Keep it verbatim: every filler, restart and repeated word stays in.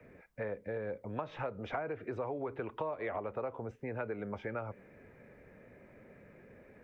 مشهد مش عارف إذا هو تلقائي على تراكم السنين هذه اللي مشيناها